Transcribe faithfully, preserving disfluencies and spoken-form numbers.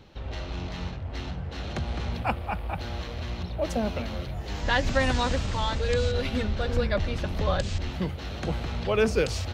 What's happening right now? That's Brandon Walker's pond, literally looks like a piece of blood. What is this?